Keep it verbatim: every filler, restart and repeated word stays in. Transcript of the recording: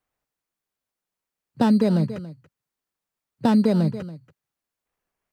Pandemic. Pandemic.